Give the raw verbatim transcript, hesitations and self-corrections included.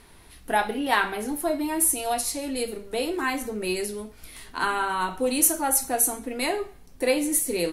para brilhar, mas não foi bem assim. Eu achei o livro bem mais do mesmo. Ah, por isso a classificação, primeiro, três estrelas.